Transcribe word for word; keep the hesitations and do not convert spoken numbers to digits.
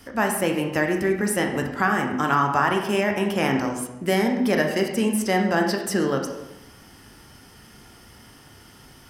by saving thirty-three percent with Prime on all body care and candles. Then get a fifteen stem bunch of tulips